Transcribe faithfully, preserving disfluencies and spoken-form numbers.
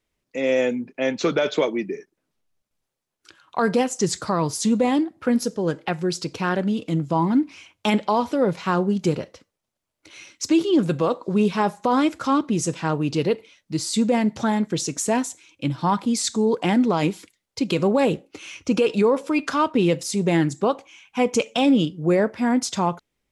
And, and so that's what we did. Our guest is Carl Subban, principal at Everest Academy in Vaughan and author of How We Did It. Speaking of the book, we have five copies of How We Did It, The Subban Plan for Success in Hockey, School, and Life, to give away. To get your free copy of Subban's book, head to any Where Parents Talk